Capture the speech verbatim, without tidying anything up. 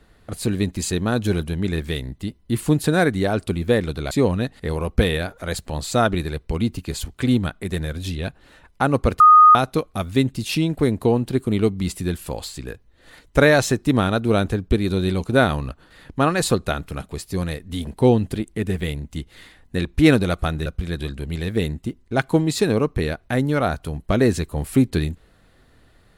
Verso il ventisei maggio del duemilaventi, i funzionari di alto livello dell'Azione europea, responsabili delle politiche su clima ed energia, hanno partecipato a venticinque incontri con i lobbisti del fossile, tre a settimana durante il periodo dei lockdown. Ma non è soltanto una questione di incontri ed eventi. Nel pieno della pandemia aprile del duemilaventi, la Commissione europea ha ignorato un palese conflitto di